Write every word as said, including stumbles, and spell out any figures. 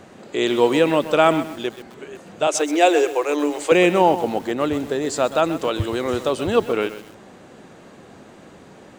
el gobierno Trump le da señales de ponerle un freno, como que no le interesa tanto al gobierno de Estados Unidos, pero